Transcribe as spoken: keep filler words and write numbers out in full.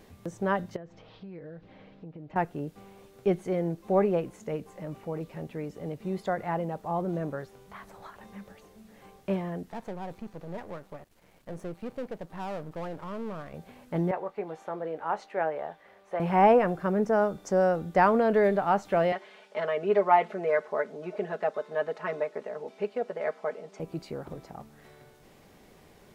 It's not just here in Kentucky, it's in forty-eight states and forty countries, and if you start adding up all the members, that's a lot of members. And that's a lot of people to network with. And so if you think of the power of going online and networking with somebody in Australia, say, hey, I'm coming to, to down under into Australia, and I need a ride from the airport, and you can hook up with another time maker there who will pick you up at the airport and take you to your hotel.